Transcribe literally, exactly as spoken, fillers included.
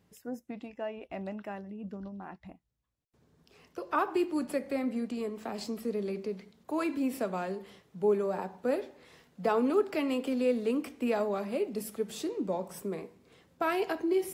Swiss beauty का ये M N calorie दोनों मैट है। तो आप भी पूछ सकते हैं ब्यूटी एंड फैशन से रिलेटेड कोई भी सवाल बोलो ऐप पर। डाउनलोड करने के लिए लिंक दिया हुआ है डिस्क्रिप्शन बॉक्स में। पाएं अपने